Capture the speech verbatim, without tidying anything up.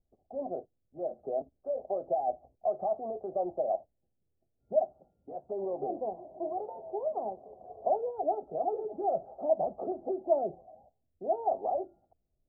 Ginger. Yes, Ken? Great forecast. Our coffee maker's on sale. Yes. Yes, they will be. Ginger, well, what about cameras? Oh, yeah, yeah, cameras. Ginger, how about Christmas lights? Yeah, right.